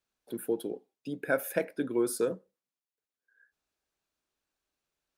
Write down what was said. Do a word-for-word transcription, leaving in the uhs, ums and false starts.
dem Foto die perfekte Größe.